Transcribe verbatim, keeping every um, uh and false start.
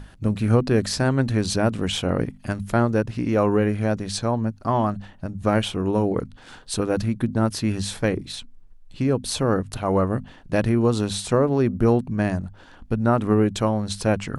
Don Quixote examined his adversary and found that he already had his helmet on and visor lowered, so that he could not see his face. He observed, however, that he was a sturdily built man, but not very tall in stature.